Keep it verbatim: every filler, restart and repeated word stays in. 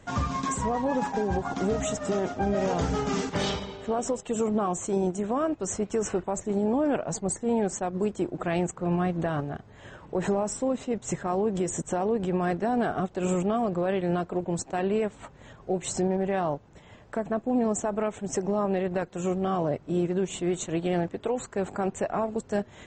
Свобода в клубах в обществе мемориала. Философский журнал «Синий диван» посвятил свой последний номер осмыслению событий украинского Майдана. О философии, психологии, социологии Майдана авторы журнала говорили на круглом столе в обществе «Мемориал». Как напомнила собравшимся главный редактор журнала и ведущая вечера Елена Петровская, в конце августа